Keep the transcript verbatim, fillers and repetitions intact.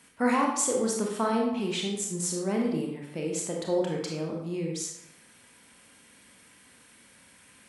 Perhaps it was the fine patience and serenity in her face that told her tale of years.